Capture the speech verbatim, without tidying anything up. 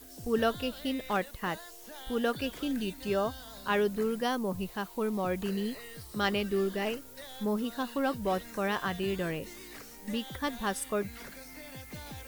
পুলকেশীন অৰ্থাৎ পুলকেশীন দ্বিতীয় আৰু দুৰ্গা মহিষাসুৰমৰ্দিনী মানে দুৰ্গাই মহিষাসুৰক বধ কৰা আদিৰ দৰে বিখ্যাত ভাস্কৰ্য